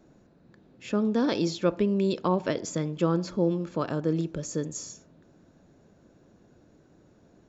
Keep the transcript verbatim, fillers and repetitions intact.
Shawnda is dropping me off at Saint John's Home for Elderly Persons